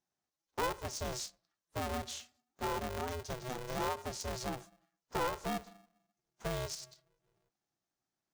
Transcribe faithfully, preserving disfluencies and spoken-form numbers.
offices for which God anointed him, the offices of prophet, priest,